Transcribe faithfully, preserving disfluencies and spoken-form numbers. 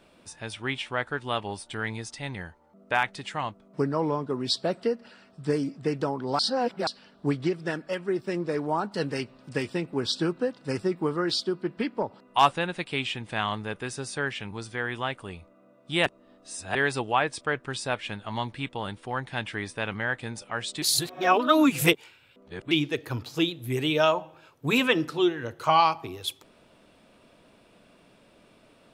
has reached record levels during his tenure. Back to Trump. We're no longer respected. They they don't like us. We give them everything they want, and they, they think we're stupid. They think we're very stupid people. Authentication found that this assertion was very likely. Yet, there is a widespread perception among people in foreign countries that Americans are stupid. Be the complete video. We've included a copy as